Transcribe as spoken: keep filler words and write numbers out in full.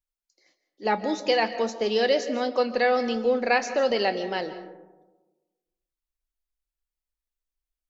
Las búsquedas posteriores no encontraron ningún rastro del animal.